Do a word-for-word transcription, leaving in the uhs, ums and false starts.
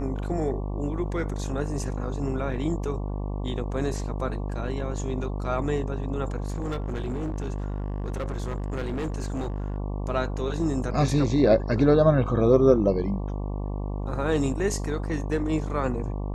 como un grupo de personas encerrados en un laberinto y no pueden escapar. Cada día va subiendo, cada mes va subiendo una persona con alimentos, otra persona con alimentos, como para todos intentar... Ah, sí, sí, aquí lo llaman el corredor del laberinto. Ajá, en inglés creo que es The Maze Runner.